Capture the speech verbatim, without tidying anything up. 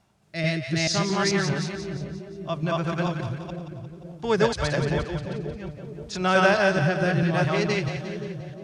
And for some reason, I've never forgotten. Boy, that was to know that, to have that in my head.